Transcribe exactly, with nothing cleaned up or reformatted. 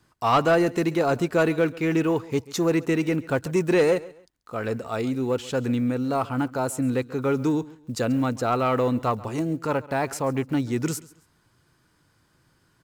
ಆದಾಯ ತೆರಿಗೆ ಅಧಿಕಾರಿಗಳ್ ಕೇಳಿರೋ ಹೆಚ್ಚುವರಿ ತೆರಿಗೆನ್ ಕಟ್ದಿದ್ರೆ ಕಳೆದ್ ಐದು ವರ್ಷದ್ ನಿಮ್ಮೆಲ್ಲಾ ಹಣಕಾಸಿನ್ ಲೆಕ್ಕಗಳ್ದು ಜನ್ಮ ಜಾಲಾಡೋಂಥ ಭಯಂಕರ ಟ್ಯಾಕ್ಸ್ ಆಡಿಟ್ನ ಎದುರಿಸ್